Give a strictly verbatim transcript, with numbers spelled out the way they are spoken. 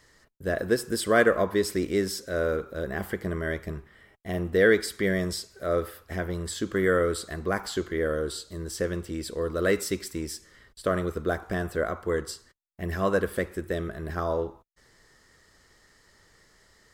that this this writer obviously is a, an African American, and their experience of having superheroes and black superheroes in the seventies or the late sixties, starting with the Black Panther upwards, and how that affected them, and how